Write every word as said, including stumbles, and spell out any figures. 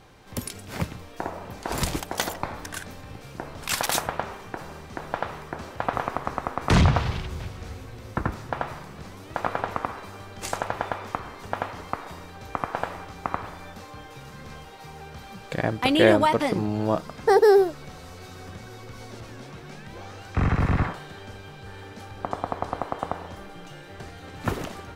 Camper, camper semua.